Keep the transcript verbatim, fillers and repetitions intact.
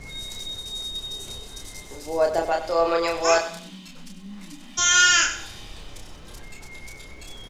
Вот, а потом у него...